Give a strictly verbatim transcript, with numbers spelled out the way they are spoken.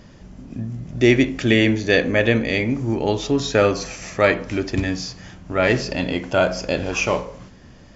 David claims that Madam Eng, who also sells fried glutinous rice and egg tarts at her shop